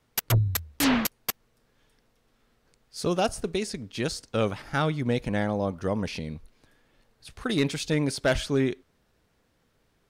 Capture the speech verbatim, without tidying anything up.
So that's the basic gist of how you make an analog drum machine. It's pretty interesting, especially